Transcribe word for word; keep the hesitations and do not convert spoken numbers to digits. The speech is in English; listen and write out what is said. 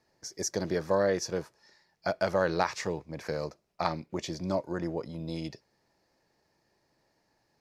It's going to be a very sort of a, a very lateral midfield, um, which is not really what you need